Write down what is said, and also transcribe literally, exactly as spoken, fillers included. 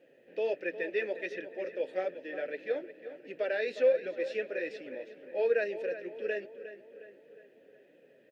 Todos pretendemos que es el puerto hub de la región y para eso lo que siempre decimos, obras de infraestructura en